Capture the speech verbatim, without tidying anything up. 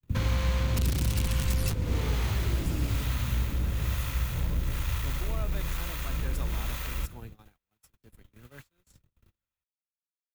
But more of it kind of like there's a lot of things going on at once in different universes.